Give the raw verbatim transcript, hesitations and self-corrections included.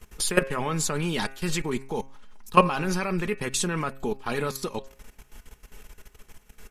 바이러스의 병원성이 약해지고 있고 더 많은 사람들이 백신을 맞고 바이러스 억